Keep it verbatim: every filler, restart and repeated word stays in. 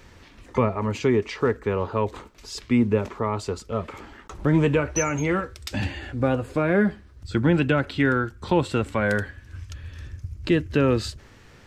But I'm gonna show you a trick that'll help speed that process up. Bring the duck down here by the fire. So bring the duck here close to the fire. Get those